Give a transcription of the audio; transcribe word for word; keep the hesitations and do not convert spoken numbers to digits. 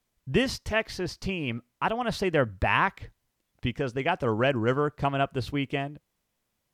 This Texas team, I don't want to say they're back because they got the Red River coming up this weekend.